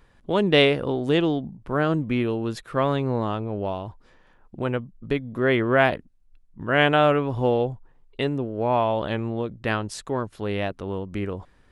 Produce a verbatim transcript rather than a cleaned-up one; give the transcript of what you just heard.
One day, a little brown beetle was crawling along a wall when a big gray rat ran out of a hole in the wall and looked down scornfully at the little beetle.